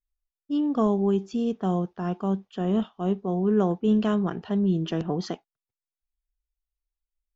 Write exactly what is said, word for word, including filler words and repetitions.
邊個會知道大角嘴海寶路邊間雲吞麵最好食